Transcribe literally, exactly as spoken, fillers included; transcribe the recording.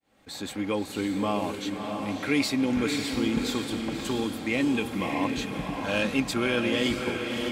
As we go through March, increasing numbers as we sort of towards the end of March uh, into early April.